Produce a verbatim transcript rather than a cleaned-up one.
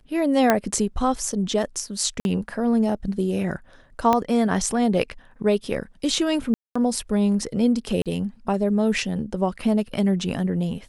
Here and there I could see puffs and jets of steam curling up into the air, called in Icelandic reykir, issuing from thermal springs and indicating, by their motion, the volcanic energy underneath.